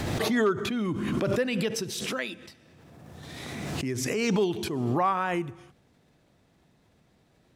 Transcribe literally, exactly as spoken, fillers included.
here too, but then he gets it straight. He is able to ride